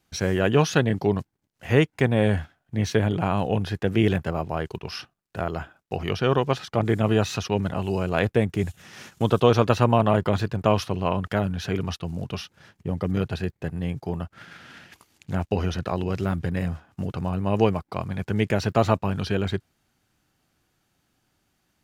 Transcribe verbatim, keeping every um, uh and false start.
Se, ja jos se niin kuin heikkenee, niin sehän on sitten viilentävä vaikutus täällä Pohjois-Euroopassa, Skandinaviassa, Suomen alueella etenkin, mutta toisaalta samaan aikaan sitten taustalla on käynnissä ilmastonmuutos, jonka myötä sitten niin kuin nämä pohjoiset alueet lämpenee muuta maailmaa voimakkaammin, että mikä se tasapaino siellä sitten